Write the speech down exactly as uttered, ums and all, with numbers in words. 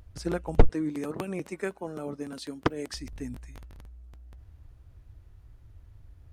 hace la compatibilidad urbanística con la ordenación preexistente.